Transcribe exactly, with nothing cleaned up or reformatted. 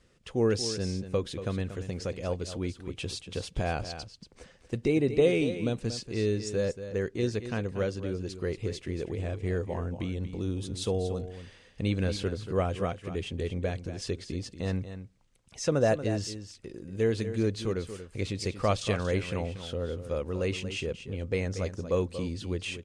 tourists and folks who come in for things like Elvis Week, which just, just passed. The day-to-day Memphis is that there is a kind of residue of this great history that we have here of R and B and blues and soul and, and even a sort of garage rock tradition dating back to the sixties. And some of that is, there's a good sort of, I guess you'd say, cross-generational sort of uh, relationship. You know, bands like the Bow Keys, which